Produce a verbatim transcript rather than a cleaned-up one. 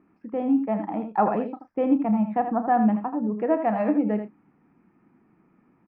شخص تاني كان أي أو أي شخص تاني كان هيخاف مثلًا من الحسد وكده، كان هيروح يداري.